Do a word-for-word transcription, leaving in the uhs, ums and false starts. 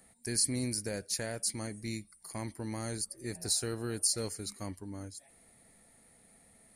This means that chats might be compromised if the server itself is compromised.